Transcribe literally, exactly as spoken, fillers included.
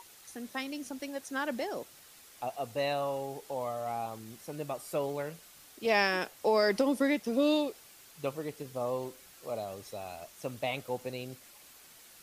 and finding something that's not a bill. A, a bill or um, something about solar. Yeah, or don't forget to vote. Don't forget to vote. What else? Uh, some bank opening.